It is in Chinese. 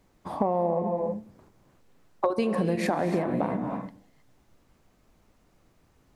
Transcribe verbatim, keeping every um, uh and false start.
然后头顶可能少一点吧。